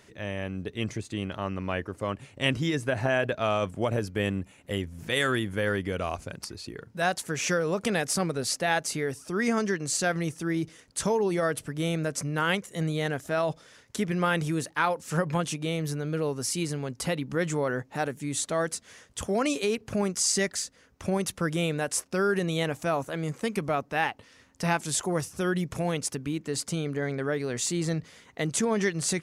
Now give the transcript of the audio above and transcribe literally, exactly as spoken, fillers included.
and interesting on the microphone. And he is the head of what has been a very, very good offense this year. That's for sure. Looking at some of the stats here, three hundred seventy-three total yards per game. That's ninth in the N F L. Keep in mind he was out for a bunch of games in the middle of the season when Teddy Bridgewater had a few starts. twenty-eight point six points per game. That's third in the N F L. I mean, think about that. To have to score thirty points to beat this team during the regular season, and two hundred